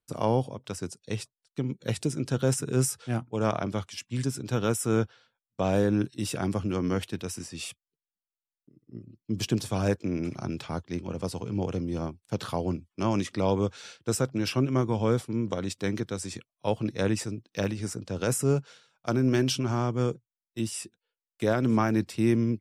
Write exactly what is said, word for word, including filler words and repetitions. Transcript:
auch, ob das jetzt echt echtes Interesse ist ja. oder einfach gespieltes Interesse, weil ich einfach nur möchte, dass sie sich ein bestimmtes Verhalten an den Tag legen oder was auch immer oder mir vertrauen. Ne? Und ich glaube, das hat mir schon immer geholfen, weil ich denke, dass ich auch ein ehrliches, ehrliches Interesse an den Menschen habe. Ich gerne meine Themen